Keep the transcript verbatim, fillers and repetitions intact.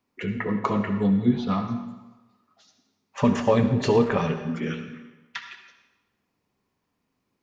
sind und konnte nur mühsam von Freunden zurückgehalten werden.